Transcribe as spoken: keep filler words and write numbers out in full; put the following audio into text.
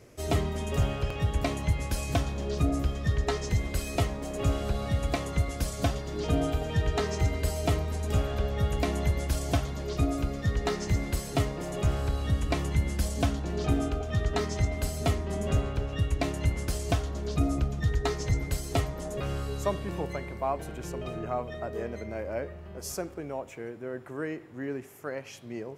Some people think kebabs are just something you have at the end of a night out. That's simply not true. They're a great, really fresh meal